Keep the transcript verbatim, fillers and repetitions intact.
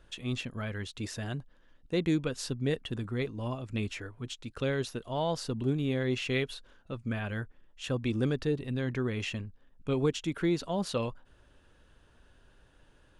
ancient writers descend, they do but submit to the great law of nature, which declares that all sublunary shapes of matter shall be limited in their duration, but which decrees also